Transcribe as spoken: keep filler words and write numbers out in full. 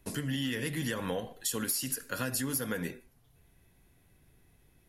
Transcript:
publiés régulièrement sur le site Radio Zamaneh.